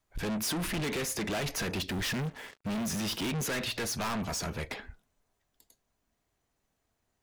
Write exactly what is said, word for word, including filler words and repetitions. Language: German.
Wenn zu viele Gäste gleichzeitig duschen, nehmen sie sich gegenseitig das Warmwasser weg.